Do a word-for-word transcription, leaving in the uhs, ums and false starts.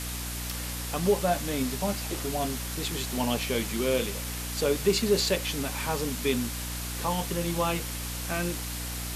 And what that means, if I take the one, this was just the one I showed you earlier, so this is a section that hasn't been carved in any way, and